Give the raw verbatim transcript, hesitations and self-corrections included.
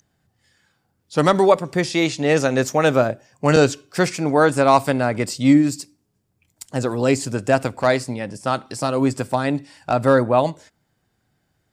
So remember what propitiation is, and it's one of a, one of those Christian words that often uh, gets used as it relates to the death of Christ, and yet it's not, it's not always defined uh, very well.